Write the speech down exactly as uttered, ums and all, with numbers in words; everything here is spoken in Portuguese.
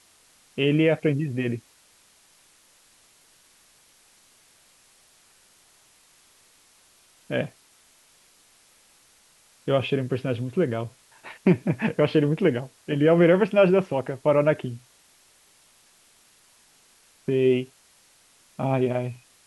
Ele é aprendiz dele. É, eu achei ele um personagem muito legal. Eu achei ele muito legal. Ele é o melhor personagem da Sokka, fora o Anakin. Sei. Ai, ai.